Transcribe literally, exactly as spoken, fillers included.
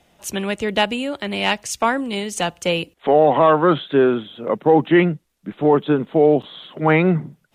with your W N A X Farm News Update. Fall harvest is approaching before it's in full swing.